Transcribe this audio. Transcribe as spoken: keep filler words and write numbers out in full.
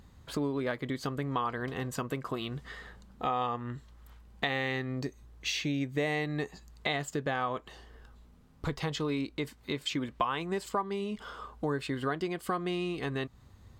absolutely I could do something modern and something clean. Um, and she then asked about potentially if, if she was buying this from me or if she was renting it from me. And then